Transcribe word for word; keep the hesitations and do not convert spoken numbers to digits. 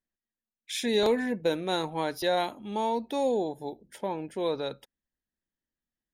是由日本漫画家猫豆腐创作的。